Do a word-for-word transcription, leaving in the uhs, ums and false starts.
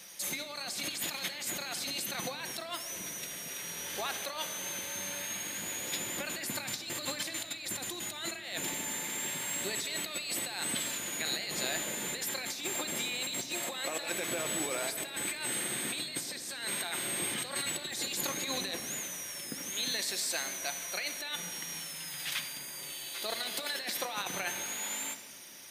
Sfiora, sinistra, destra, sinistra quattro, quattro, per destra cinque, duecento vista, tutto Andre, duecento vista, galleggia eh, destra cinque, tieni, cinquanta, parla di temperatura, eh. Stacca, mille sessanta, torna Antone sinistro, chiude, mille sessanta, trenta, torna Antone destro, apre,